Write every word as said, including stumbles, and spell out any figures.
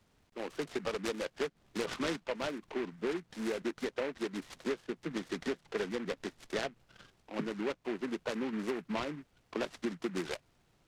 On sait que c'est problématique. Le chemin est pas mal courbé, puis il y a des piétons, puis il y a des cyclistes, surtout des cyclistes qui reviennent de la piste cyclable. On a le droit de poser des panneaux nous autres mêmes pour la sécurité des gens.